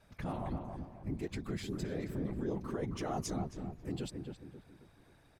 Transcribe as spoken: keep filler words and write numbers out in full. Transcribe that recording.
Come and get your cushion today from the real Craig Johnson. And just, and just, and just